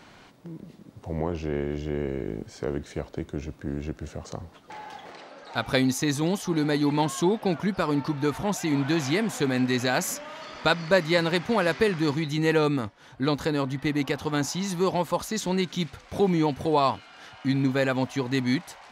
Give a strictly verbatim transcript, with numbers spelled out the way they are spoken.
pour moi, j'ai, j'ai, c'est avec fierté que j'ai pu, j'ai pu faire ça. Après une saison sous le maillot Manceau, conclue par une Coupe de France et une deuxième semaine des As, Pape Badiane répond à l'appel de Rudy Nellom. L'entraîneur du P B quatre-vingt-six veut renforcer son équipe promue en Pro A. Une nouvelle aventure débute.